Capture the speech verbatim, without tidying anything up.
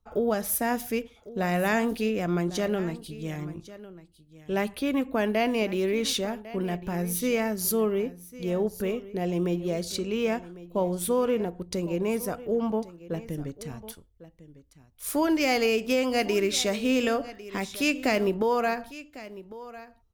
ua safi la rangi ya manjano na kijani. Lakini kwa ndani ya dirisha kuna pazia zuri jeupe na limejiachilia kwa uzuri na kutengeneza umbo la pembe tatu. Fundi aliyejenga dirisha hilo hakika ni bora